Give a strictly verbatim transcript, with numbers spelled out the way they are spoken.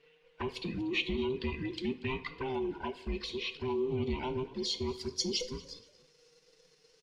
Auf der Herstellung der Mittelbergbahn auf Wechselstrom wurde aber bisher verzichtet.